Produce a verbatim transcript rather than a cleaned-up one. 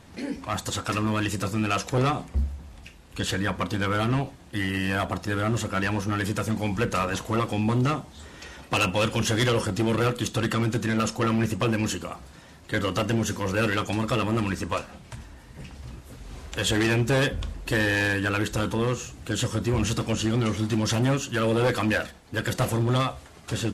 hasta sacar la nueva licitación de la escuela, que sería a partir de verano, y a partir de verano sacaríamos una licitación completa de escuela con banda para poder conseguir el objetivo real que históricamente tiene la Escuela Municipal de Música, que es dotar de músicos de oro y la comarca la banda municipal. Es evidente que, ya a la vista de todos, que ese objetivo no se está consiguiendo en los últimos años y algo debe cambiar, ya que esta fórmula, que es el